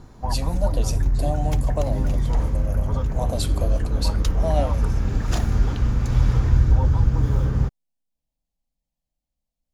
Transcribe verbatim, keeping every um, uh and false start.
自分だったら絶対思い浮かばないなと思いながらお話を伺ってましたけど、はい。